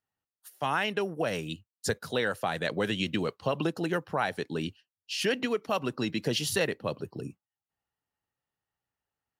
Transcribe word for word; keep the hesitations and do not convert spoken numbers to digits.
find a way to clarify that, whether you do it publicly or privately. Should do it publicly because you said it publicly.